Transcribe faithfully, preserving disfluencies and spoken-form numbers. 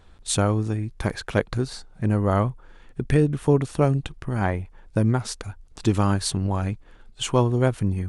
So the tax collectors, in a row, appeared before the throne to pray their master to devise some way to swell the revenue.